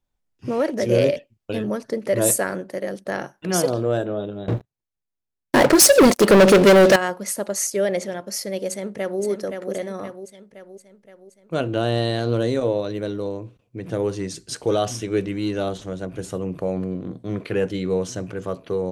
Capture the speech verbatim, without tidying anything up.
Ma guarda Sicuramente. che è molto Vai. interessante in realtà. No, Posso, no, lo è, lo è, lo è. ah, posso chiederti come ti è venuta questa passione? Se è una passione che hai sempre avuto oppure no? Guarda, eh, allora io a livello, mettiamo così, s- scolastico e di vita sono sempre stato un po' un, un creativo, ho sempre fatto